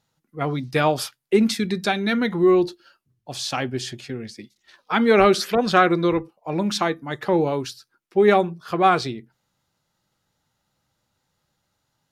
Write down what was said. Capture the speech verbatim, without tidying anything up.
where we delve into the dynamic world of cybersecurity. I'm your host, Frans Oudendorp, alongside my co-host, Boyan Ghawazi.